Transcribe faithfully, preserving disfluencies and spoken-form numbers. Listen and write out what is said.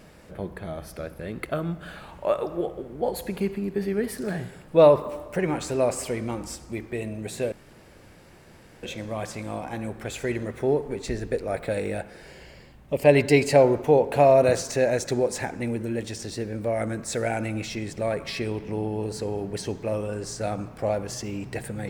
podcast, I think. Um, what's been keeping you busy recently? Well, pretty much the last three months we've been researching and writing our annual Press Freedom Report, which is a bit like a uh, a fairly detailed report card as to as to what's happening with the legislative environment surrounding issues like shield laws or whistleblowers, um, privacy, defamation.